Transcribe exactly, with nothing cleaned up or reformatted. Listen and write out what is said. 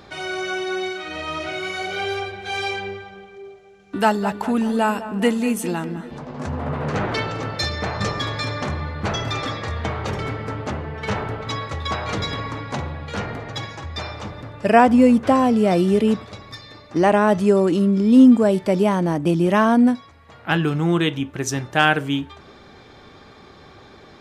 Dalla culla dell'Islam. Radio Italia I R I B, la radio in lingua italiana dell'Iran, ha l'onore di presentarvi